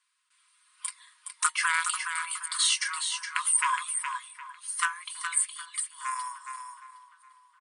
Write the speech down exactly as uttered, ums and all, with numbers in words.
The dragon breathed a stream of fire, thirty feet long.